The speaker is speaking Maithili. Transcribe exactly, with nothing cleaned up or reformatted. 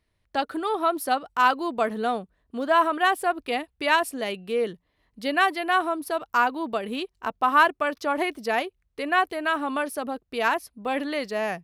तखनो हमसब आगू बढ़लहुँ मुदा हमरासभकेँ प्यास लागि गेल, जेना जेना हमसब आगू बढ़ी आ पहाड़ पर चढ़ैत जाय तेना तेना हमरसभक प्यास बढ़ले जाय।